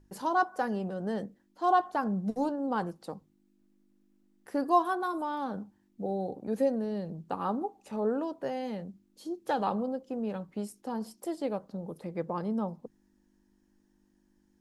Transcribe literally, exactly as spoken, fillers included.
서랍장이면은 서랍장 문만 있죠. 그거 하나만 뭐 요새는 나무 결로 된 진짜 나무 느낌이랑 비슷한 시트지 같은 거 되게 많이 나오고